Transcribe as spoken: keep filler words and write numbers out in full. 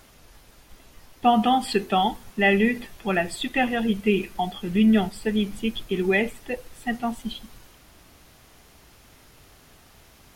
Pendant ce temps, la lutte pour la supériorité entre l'Union soviétique et l'Ouest s'intensifie.